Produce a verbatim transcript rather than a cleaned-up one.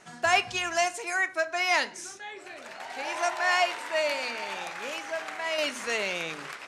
Thank you. Let's hear it for Vince. He's amazing. He's amazing. He's amazing.